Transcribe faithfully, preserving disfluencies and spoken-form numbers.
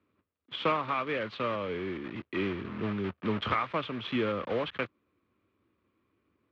så har vi altså øh, øh, nogle, nogle træffer, som siger overskrift